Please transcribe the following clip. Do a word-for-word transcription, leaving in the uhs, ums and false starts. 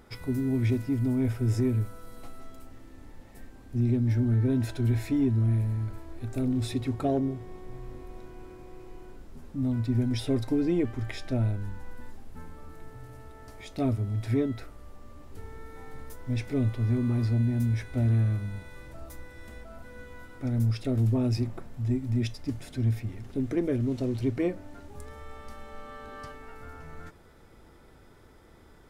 Como o objetivo não é fazer, digamos, uma grande fotografia, não é, é estar num sítio calmo. Não tivemos sorte com o dia porque está, estava muito vento, mas pronto, deu mais ou menos para, para mostrar o básico de, deste tipo de fotografia. Portanto, primeiro montar o tripé.